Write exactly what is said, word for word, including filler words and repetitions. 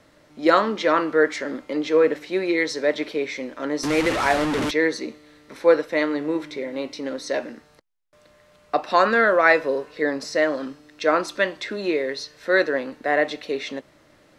Young John Bertram enjoyed a few years of education on his native island of Jersey before the family moved here in eighteen oh seven. Upon their arrival here in Salem, John spent two years furthering that education.